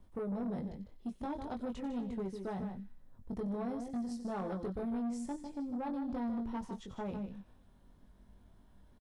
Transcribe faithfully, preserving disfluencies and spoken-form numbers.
For a moment he thought of returning to his friend, but the noise and the smell of the burning sent him running down the passage crying,